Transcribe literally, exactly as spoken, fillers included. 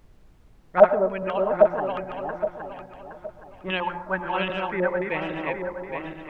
Rather when we're not, you know, when we're just feel we're